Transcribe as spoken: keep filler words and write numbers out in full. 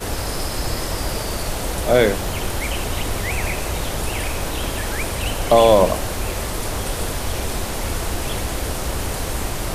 ايوه. اه.